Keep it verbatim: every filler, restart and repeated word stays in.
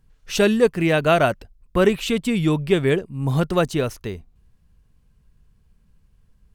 शल्यक्रियागारात परीक्षेची योग्य वेळ महत्वाची असते.